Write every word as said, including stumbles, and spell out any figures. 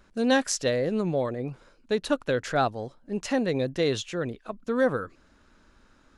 The next day, in the morning, they took their travel, intending a day's journey up the river.